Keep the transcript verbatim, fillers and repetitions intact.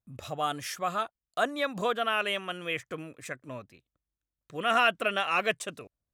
भवान् श्वः अन्यं भोजनालयम् अन्वेष्टुं शक्नोति, पुनः अत्र न आगच्छतु।